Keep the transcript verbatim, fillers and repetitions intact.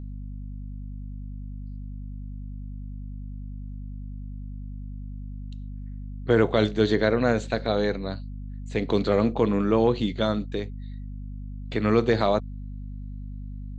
Pero cuando llegaron a esta caverna, se encontraron con un lobo gigante que no los dejaba